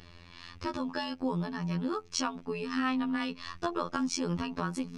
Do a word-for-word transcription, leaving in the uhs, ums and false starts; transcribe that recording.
Theo thống kê của Ngân hàng Nhà nước, trong quý hai năm nay, tốc độ tăng trưởng thanh toán dịch